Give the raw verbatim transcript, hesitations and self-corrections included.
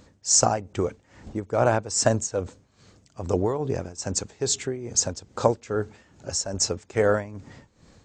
side to it. You've got to have a sense of, of the world, you have a sense of history, a sense of culture, a sense of caring,